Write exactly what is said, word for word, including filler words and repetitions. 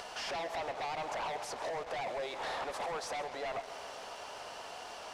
shelf on the bottom to help support that weight, and of course that'll be on